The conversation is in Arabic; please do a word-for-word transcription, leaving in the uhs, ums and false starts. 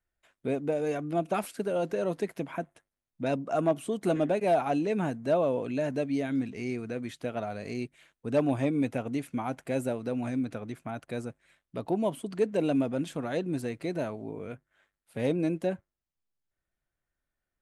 ب... ب... يعني ما بتعرفش تقرا تقرا وتكتب حتى. ببقى مبسوط لما باجي اعلمها الدواء واقول لها ده بيعمل ايه وده بيشتغل على ايه، وده مهم تاخديه في ميعاد كذا وده مهم تاخديه في ميعاد كذا. بكون مبسوط جدا لما بنشر علم زي كده و... فاهمني انت؟